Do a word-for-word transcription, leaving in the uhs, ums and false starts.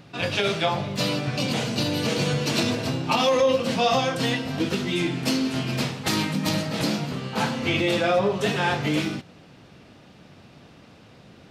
That you're gone. Our old apartment with a view. I hate it all and I hate